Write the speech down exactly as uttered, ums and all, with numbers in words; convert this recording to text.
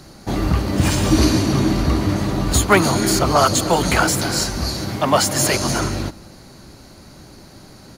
Springholes are large broadcasters. I must disable them.